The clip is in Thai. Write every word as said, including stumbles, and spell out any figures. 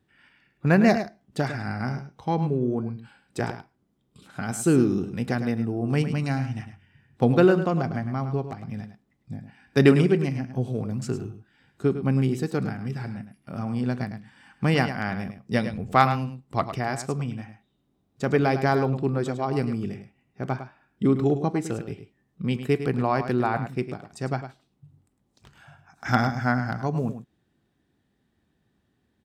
เพราะฉะนั้นเนี่ยจะหาข้อมูลจะหาสื่อในการเรียนรู้ไม่ไม่ง่ายนะผมก็เริ่มต้นแบบแมงเม่าทั่วไปนี่แหละนะแต่เดี๋ยวนี้เป็นไงฮะโอ้โหหนังสือคือมันมีซะจนอ่านไม่ทันนะเอางี้แล้วกันไม่อยากอ่านเนี่ยอย่างฟังพอดแคสต์ก็มีนะจะเป็นรายการลงทุนโดยเฉพาะยังมีเลยใช่ปะ YouTube เข้าไปเสิร์ชดิมีคลิปเป็นร้อยเป็นล้านคลิปอะใช่ปะหาหาหาข้อมูล